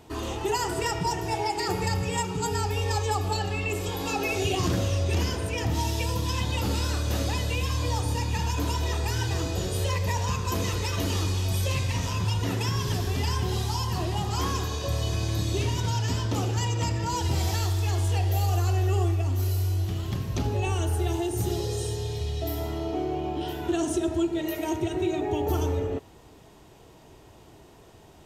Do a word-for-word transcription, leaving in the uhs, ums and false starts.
Gracias porque llegaste a tiempo en la vida de O'Farrill y su familia. Gracias porque un año más el diablo se quedó con las ganas, se quedó con las ganas, se quedó con las ganas. Mirando ahora Jehová y adorando al Rey de Gloria. Gracias, Señor, aleluya. Gracias, Jesús. Gracias porque llegaste a tiempo, Padre.